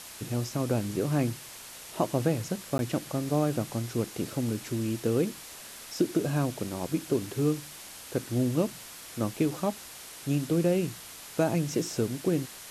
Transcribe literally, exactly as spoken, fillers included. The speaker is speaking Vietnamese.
Theo sau đoàn diễu hành, họ có vẻ rất coi trọng con voi và con chuột thì không được chú ý tới. Sự tự hào của nó bị tổn thương. Thật ngu ngốc, nó kêu khóc. Nhìn tôi đây, và anh sẽ sớm quên